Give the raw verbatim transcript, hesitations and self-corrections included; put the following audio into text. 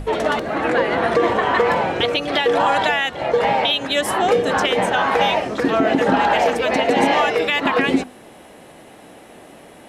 I think that more than being useful to change something or the politicians, but change is more to get a country.